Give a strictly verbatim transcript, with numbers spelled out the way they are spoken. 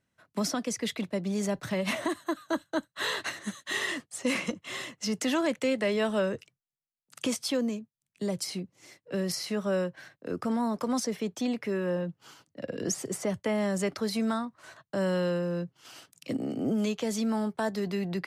Bon sang, qu'est-ce que je culpabilise après? C'est... J'ai toujours été d'ailleurs euh, questionnée là-dessus, euh, sur euh, comment comment se fait-il que euh, certains êtres humains euh, n'aient quasiment pas de, de, de